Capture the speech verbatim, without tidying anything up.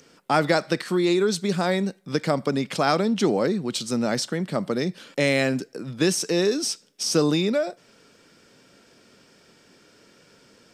I've got the creators behind the company Cloud and Joy, which is an ice cream company. And this is Selena